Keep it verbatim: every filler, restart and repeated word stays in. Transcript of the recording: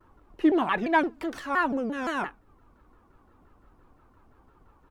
พี่หมาที่นั่งข้างๆมึงน่ะ